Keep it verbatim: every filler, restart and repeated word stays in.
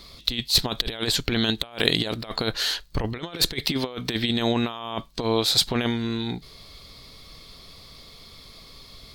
plătiți materiale suplimentare, iar dacă problema respectivă devine una, să spunem,